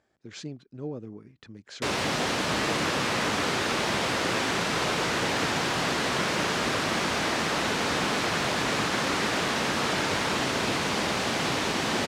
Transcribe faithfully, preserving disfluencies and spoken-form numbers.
There seemed no other way to make certain.